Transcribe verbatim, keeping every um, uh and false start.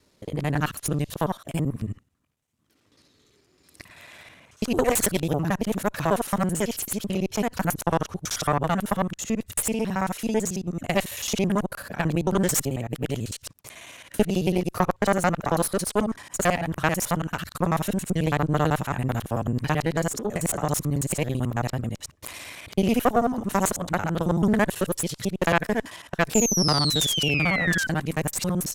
in der Nacht zum Mittwoch enden. Die U S-Regierung hat den Verkauf von sechzig Militärtransporthubschraubern vom Typ C H siebenundvierzig F Chinook an die Bundeswehr bewilligt. Für die Helikopter samt Ausrüstung sei ein Preis von acht Komma fünf Milliarden Dollar vereinbart worden, teilte das U S-Außenministerium weiter mit. Die Lieferung umfasst unter anderem hundertvierzig Triebwerke, Raketenwarnsysteme und Navigations-